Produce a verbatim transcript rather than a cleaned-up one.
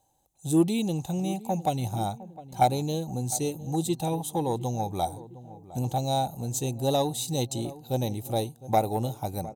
जुदि नोंथांनि कम्पानीहा थारैनो मोनसे मुजिथाव सल' दङब्ला, नोंथाङा मोनसे गोलाव सिनायथि होनायनिफ्राय बारग'नो हागोन।